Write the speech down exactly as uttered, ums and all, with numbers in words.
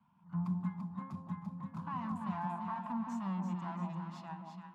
Hi, I'm Sarah. Welcome to the Dating Show.